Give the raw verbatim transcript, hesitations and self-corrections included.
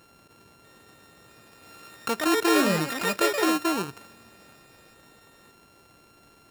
Как тебя зовут? Как тебя зовут?